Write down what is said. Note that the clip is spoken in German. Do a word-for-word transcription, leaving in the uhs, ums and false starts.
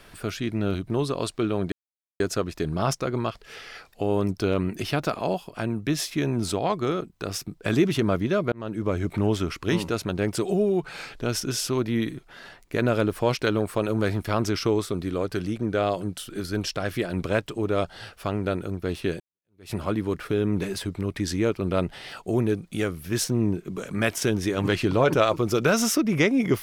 verschiedene Hypnoseausbildungen. Jetzt habe ich den Master gemacht und ähm, ich hatte auch ein bisschen Sorge, das erlebe ich immer wieder, wenn man über Hypnose spricht, mhm. dass man denkt so, oh, das ist so die generelle Vorstellung von irgendwelchen Fernsehshows und die Leute liegen da und sind steif wie ein Brett oder fangen dann irgendwelche welchen Hollywood-Film, der ist hypnotisiert und dann ohne ihr Wissen metzeln sie irgendwelche Leute ab und so. Das ist so die gängige